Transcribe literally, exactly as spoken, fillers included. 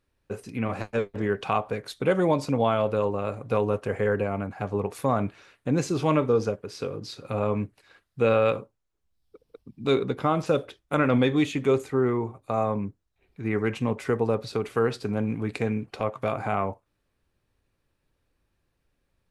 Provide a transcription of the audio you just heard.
you know, heavier topics, but every once in a while they'll uh, they'll let their hair down and have a little fun. And this is one of those episodes. Um, the the the concept, I don't know, maybe we should go through um, the original Tribble episode first, and then we can talk about how